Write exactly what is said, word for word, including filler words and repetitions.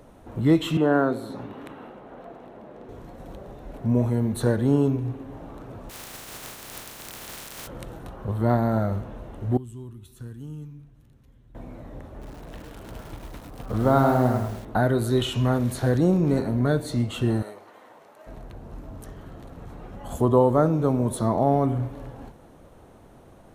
یکی از مهمترین و بزرگترین و ارزشمندترین نعمتی که خداوند متعال